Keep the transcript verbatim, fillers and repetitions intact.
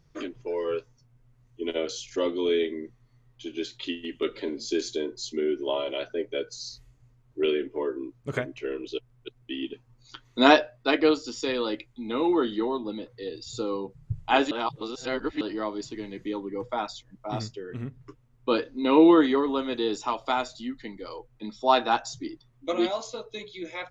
and forth, you know, struggling to just keep a consistent, smooth line. I think that's really important okay. in terms of the speed. And that, that goes to say, like, know where your limit is. So as you you're obviously going to be able to go faster and faster. Mm-hmm. But know where your limit is, how fast you can go, and fly that speed. But I also think you have